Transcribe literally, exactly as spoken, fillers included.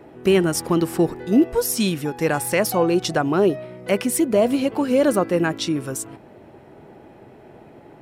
Apenas quando for impossível ter acesso ao leite da mãe é que se deve recorrer às alternativas.